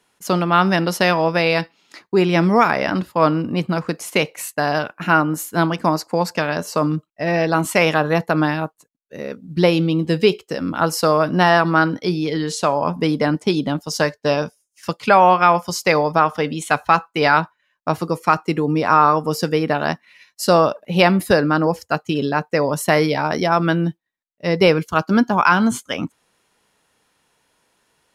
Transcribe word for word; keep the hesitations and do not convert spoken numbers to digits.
som de använder sig av är William Ryan från nittonhundrasjuttiosex, där hans amerikansk forskare som eh, lanserade detta med att eh, blaming the victim, alltså när man i U S A vid den tiden försökte förklara och förstå varför är vissa fattiga, varför går fattigdom i arv och så vidare, så hemföll man ofta till att då säga, ja men eh, det är väl för att de inte har ansträngt.